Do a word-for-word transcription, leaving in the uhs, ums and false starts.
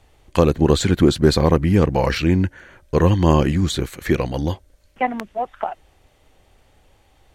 قالت مراسلة اس بي اس عربية أربعة وعشرين راما يوسف في رام الله: كان متوقع